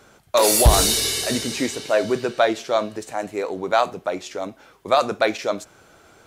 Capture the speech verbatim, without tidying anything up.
oh one, and you can choose to play with the bass drum, this hand here, or without the bass drum. Without the bass drums,